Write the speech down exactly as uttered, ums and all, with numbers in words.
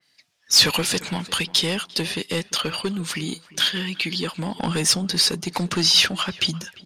Ce revêtement précaire devait être renouvelé très régulièrement en raison de sa décomposition rapide.